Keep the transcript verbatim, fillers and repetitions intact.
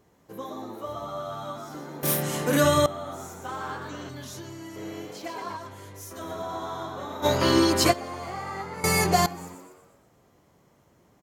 Rozpalin życia z tobą idzie.